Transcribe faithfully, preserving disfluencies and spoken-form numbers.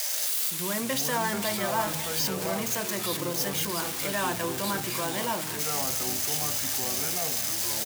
Duen beste abantaila bat, sinkronizatzeko prozesua erabat automatikoa dela da.